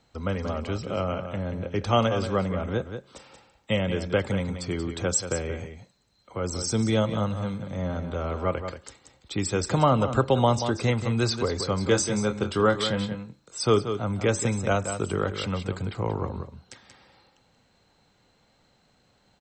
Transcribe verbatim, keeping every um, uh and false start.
the many lounges, uh, and Etana is running out of it, and is beckoning to Tesfaye, who has a symbiont on him, and uh, Ruddock. She says, come on, the purple monster came from this way, so I'm guessing that the direction, so I'm guessing that's the direction of the control room.